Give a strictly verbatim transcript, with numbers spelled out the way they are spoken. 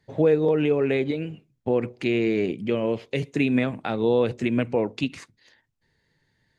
Juego League of Legends porque yo streameo, hago streamer por Kick